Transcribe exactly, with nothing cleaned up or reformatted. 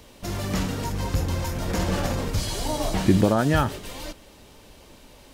Підбирання.